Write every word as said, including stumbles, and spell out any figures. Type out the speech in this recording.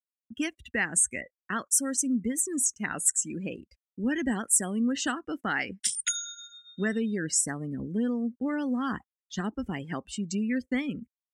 Gift Basket, outsourcing business tasks you hate. What about selling with Shopify? Whether you're selling a little or a lot, Shopify helps you do your thing.